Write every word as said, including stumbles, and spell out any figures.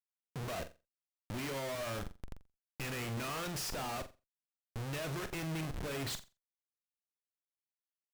but we are in a nonstop, never-ending place